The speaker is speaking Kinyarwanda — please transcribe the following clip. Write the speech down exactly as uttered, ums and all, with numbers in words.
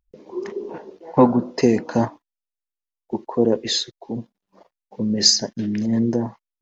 nko guteka, gukora isuku, kumesa imyenda